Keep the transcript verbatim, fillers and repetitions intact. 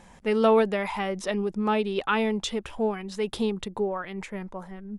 They lowered their heads, and with mighty, iron-tipped horns they came to gore and trample him.